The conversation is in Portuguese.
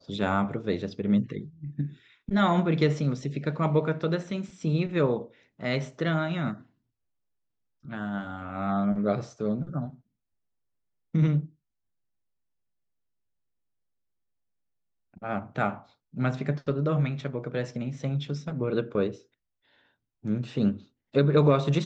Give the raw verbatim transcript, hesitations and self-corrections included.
Já provei, já experimentei. Não, porque assim, você fica com a boca toda sensível, é estranho. Ah, não gostou, não. Ah, tá. Mas fica toda dormente, a boca parece que nem sente o sabor depois. Enfim, eu, eu gosto de